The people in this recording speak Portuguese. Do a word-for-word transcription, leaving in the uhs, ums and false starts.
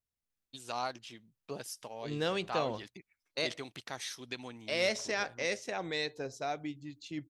Charizard, Blastoise Não, e tal. E então, ele tem, ele é, tem um Pikachu demoníaco, essa é a, velho. essa é a meta, sabe? De, tipo,